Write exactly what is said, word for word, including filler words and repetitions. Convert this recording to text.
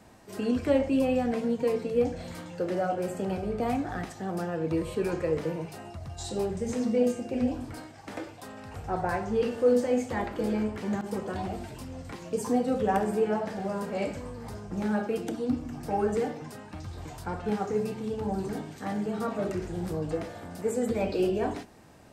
Feel करती है या नहीं करती है। तो विदाउट वेस्टिंग एनी टाइम आज का हमारा वीडियो शुरू करते हैं। So this is basically a bag. ये एक फुल साइज कैट के लिए इनफ होता है। इसमें जो ग्लास दिया हुआ है यहाँ पे तीन होल्स है, आप यहाँ पे भी तीन होल्स हैं एंड यहाँ पर भी तीन होल्स है। This is net area.